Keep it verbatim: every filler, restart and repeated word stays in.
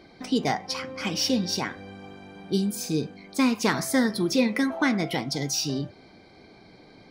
替的常态现象。因此，在角色逐渐更换的转折期，